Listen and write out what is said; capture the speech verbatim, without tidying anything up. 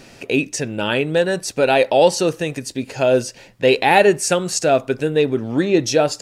eight to nine minutes, but I also think it's because they added some stuff, but then they would readjust